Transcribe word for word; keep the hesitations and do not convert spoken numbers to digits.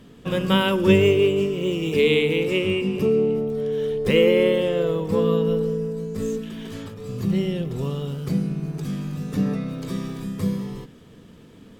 In my way, there was, there was